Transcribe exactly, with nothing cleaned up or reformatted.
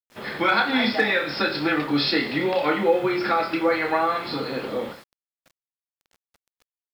Well, how do you stay in such lyrical shape? Do you are you always constantly writing rhymes? Or, or?